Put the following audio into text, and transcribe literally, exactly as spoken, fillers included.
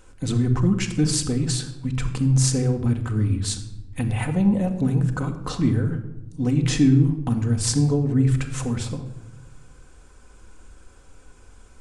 As we approached this space, we took in sail by degrees, and having at length got clear, lay to under a single reefed foresail.